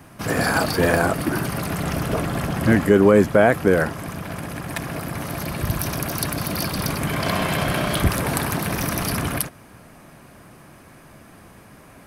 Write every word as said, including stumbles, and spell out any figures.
Yeah, yeah. They're a good ways back there.